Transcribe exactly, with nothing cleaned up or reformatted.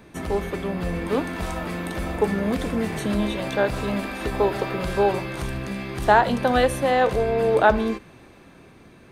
fofo do mundo. Ficou muito bonitinho, gente. Olha que lindo que ficou o topinho de bolo, tá? Então esse é o, a minha